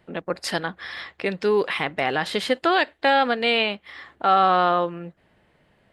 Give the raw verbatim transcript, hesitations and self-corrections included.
মনে পড়ছে না। কিন্তু হ্যাঁ, বেলা শেষে তো একটা মানে